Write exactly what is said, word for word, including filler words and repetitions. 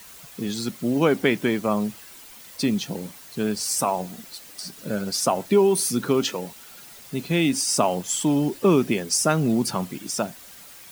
也就是不会被对方进球，就是少呃少丢十颗球，你可以少输 二点三五 场比赛。